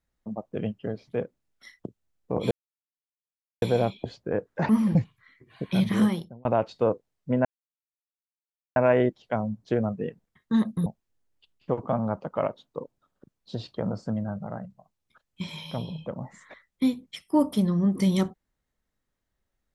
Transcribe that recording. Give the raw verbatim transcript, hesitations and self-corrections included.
頑張って勉強して、そうレベルアップして、うん、って感じで偉い。まだちょっと見習い期間中なんで、うんうん。教官方からちょっと知識を盗みながら今、え頑張ってます。ーえ、飛行機の運転やっ